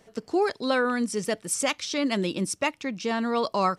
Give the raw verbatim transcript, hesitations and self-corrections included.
The court learns is that the section and the inspector general are